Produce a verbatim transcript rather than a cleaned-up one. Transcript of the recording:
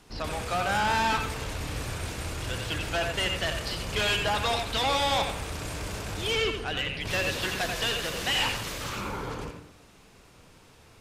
Ça mon connard. Je te sulfatais ta petite gueule d'avorton. Allez, putain de sulfateuse de merde.